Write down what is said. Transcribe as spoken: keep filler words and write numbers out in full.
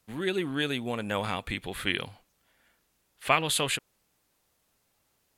Really, really want to know how people feel. Follow social